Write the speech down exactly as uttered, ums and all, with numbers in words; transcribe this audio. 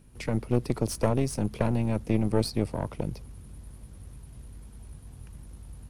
in political studies and planning at the University of Auckland.